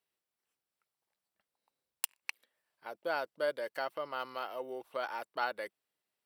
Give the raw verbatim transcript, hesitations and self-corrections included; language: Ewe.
Akpe akpe ɖeka ƒe mama ewo ƒe akpa ɖeka.